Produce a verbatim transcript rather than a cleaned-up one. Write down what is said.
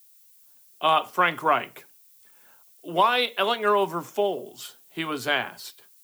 Uh, Frank Reich. Why Ehlinger over Foles, he was asked.